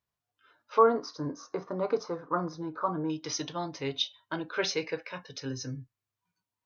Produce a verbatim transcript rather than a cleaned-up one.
For instance, if the negative runs an economy disadvantage and a critic of capitalism.